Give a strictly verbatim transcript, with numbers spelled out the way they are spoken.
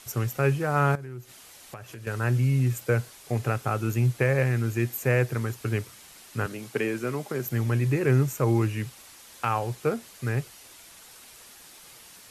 são estagiários, faixa de analista, contratados internos, etcétera. Mas, por exemplo, na minha empresa eu não conheço nenhuma liderança hoje alta, né?